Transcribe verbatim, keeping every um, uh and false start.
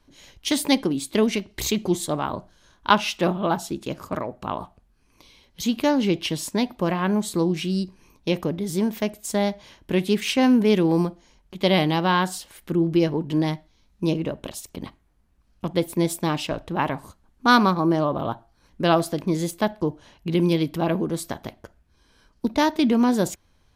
Česnekový stroužek přikusoval, až to hlasitě chroupalo. Říkal, že česnek po ránu slouží jako dezinfekce proti všem virům, které na vás v průběhu dne někdo prskne. Otec nesnášel tvaroh. Máma ho milovala. Byla ostatně ze statku, kde měli tvarohu dostatek. U táty doma zas